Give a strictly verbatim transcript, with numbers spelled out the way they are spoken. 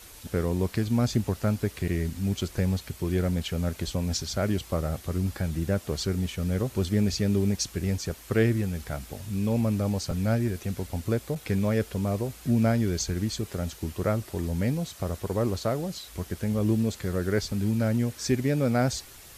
Pero lo que es más importante que muchos temas que pudiera mencionar que son necesarios para, para un candidato a ser misionero, pues viene siendo una experiencia previa en el campo. No mandamos a nadie de tiempo completo que no haya tomado un año de servicio transcultural por lo menos para probar las aguas, porque tengo alumnos que regresan de un año sirviendo en A S